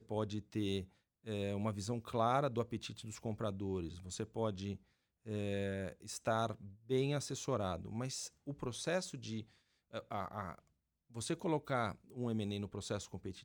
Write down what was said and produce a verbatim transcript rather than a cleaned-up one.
pode ter é, uma visão clara do apetite dos compradores, você pode é, estar bem assessorado, mas o processo de... A, a, você colocar um M and A no processo competitivo